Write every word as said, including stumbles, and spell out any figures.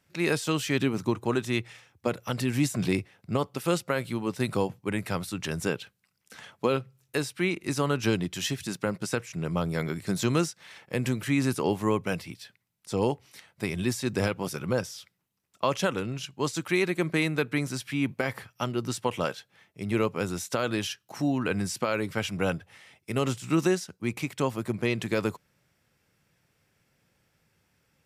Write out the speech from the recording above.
associated with good quality, but until recently, not the first brand you will think of when it comes to Gen Z. Well, Esprit is on a journey to shift its brand perception among younger consumers and to increase its overall brand heat. So, they enlisted the help of Z M S. Our challenge was to create a campaign that brings Esprit back under the spotlight in Europe as a stylish, cool and inspiring fashion brand. In order to do this, we kicked off a campaign together